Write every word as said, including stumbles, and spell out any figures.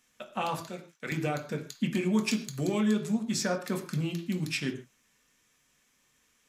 автор, редактор и переводчик более двух десятков книг и учебников.